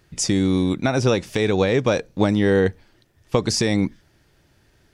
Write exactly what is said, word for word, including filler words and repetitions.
to not necessarily like fade away, but when you're focusing